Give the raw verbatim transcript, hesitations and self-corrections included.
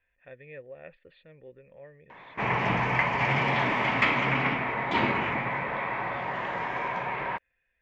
having at last assembled an army of